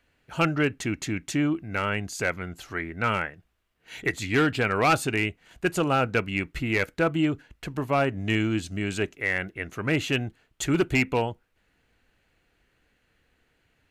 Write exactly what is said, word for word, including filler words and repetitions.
hundred, two two two, nine seven three nine. It's your generosity that's allowed W P F W to provide news, music, and information to the people